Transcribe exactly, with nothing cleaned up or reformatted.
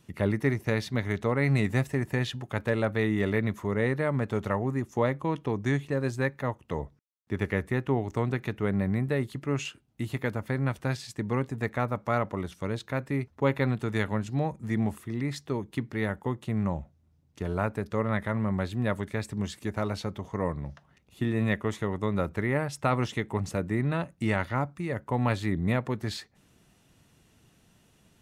Η καλύτερη θέση μέχρι τώρα είναι η δεύτερη θέση που κατέλαβε η Ελένη Φουρέιρα με το τραγούδι Fuego το δύο χιλιάδες δεκαοκτώ. Τη δεκαετία του ογδόντα και του ενενήντα η Κύπρος είχε καταφέρει να φτάσει στην πρώτη δεκάδα πάρα πολλές φορές, κάτι που έκανε το διαγωνισμό δημοφιλή στο κυπριακό κοινό. Και ελάτε τώρα να κάνουμε μαζί μια βοτιά στη μουσική θάλασσα του χρόνου. χίλια εννιακόσια ογδόντα τρία, Σταύρος και Κωνσταντίνα, η αγάπη ακόμα ζει, μία από τις